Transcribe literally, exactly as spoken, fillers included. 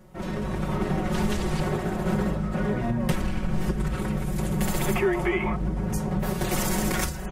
Securing B.